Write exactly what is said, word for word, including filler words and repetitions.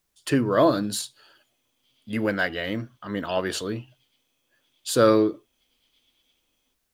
two runs, you win that game. I mean, obviously. So